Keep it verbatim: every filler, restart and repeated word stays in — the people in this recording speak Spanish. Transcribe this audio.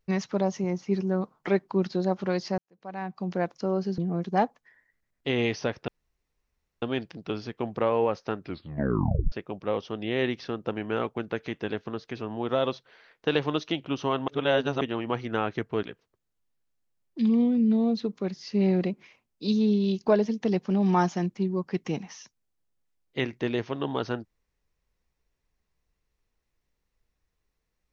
tienes, por así decirlo, recursos, aprovechaste para comprar todos esos, ¿no? ¿Verdad? Exactamente, entonces he comprado bastantes. He comprado Sony Ericsson, también me he dado cuenta que hay teléfonos que son muy raros, teléfonos que incluso van más toneladas de lo que yo me imaginaba que podría. No, no, súper chévere. ¿Y cuál es el teléfono más antiguo que tienes? El teléfono más antiguo